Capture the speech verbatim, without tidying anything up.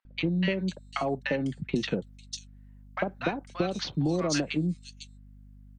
indent outent feature. But that works more on an in